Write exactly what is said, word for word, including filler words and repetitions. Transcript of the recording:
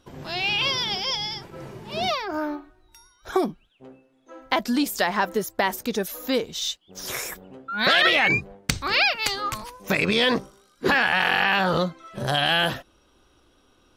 Hm. At least I have this basket of fish. Fabian! Fabian? Hal! Uh...